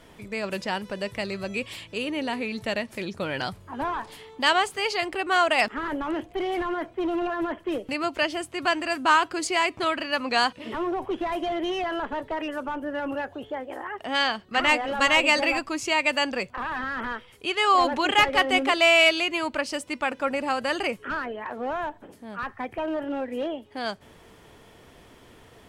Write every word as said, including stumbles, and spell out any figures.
ಅವರ ಜಾನಪದ ಕಲೆ ಬಗ್ಗೆ ಏನೆಲ್ಲ ಹೇಳ್ತಾರೆ ತಿಳ್ಕೊಳ್ಳೋಣ. ನಮಸ್ತೆ ಶಂಕ್ರಮ್ಮ ಅವ್ರೆ. ನಮಸ್ತೆ ನಮಸ್ತೆ ನಮಸ್ತೆ. ನಿಮಗ್ ಪ್ರಶಸ್ತಿ ಬಂದಿರೋದ್ ಬಾ ಖುಷಿ ಆಯ್ತು ನೋಡ್ರಿ. ನಮ್ಗ ನಮಗೂ ಖುಷಿ ಆಗ್ಯದ್ರಿ. ಎಲ್ಲ ಸರ್ಕಾರದಿಂದ ಬಂದದ ನಮ್ಗ ಖುಷಿ ಆಗ್ಯದ. ಹಾ ಮನ್ಯಾಗ ಮನ್ಯಾಗ ಎಲ್ರಿಗೂ ಖುಷಿ ಆಗದನ್ರಿ. ಇದು ಬುರ್ರ ಕತೆ ಕಲೆಯಲ್ಲಿ ನೀವು ಪ್ರಶಸ್ತಿ ಪಡ್ಕೊಂಡಿರ್ ಹೌದಲ್ರಿ? ಹಾ ಆ ಕಟ್ಕೊಂಡ್ರಿ ನೋಡ್ರಿ. ಹಾ